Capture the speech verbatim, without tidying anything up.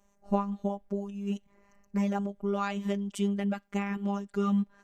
Hoàng Hoa Pù Duy. Đây là một loại hình chuyên đánh bắt cá mồi cơm